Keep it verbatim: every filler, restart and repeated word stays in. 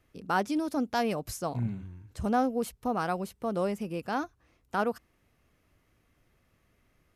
마지노선 따위 없어. 음. 전하고 싶어 말하고 싶어 너의 세계가 나로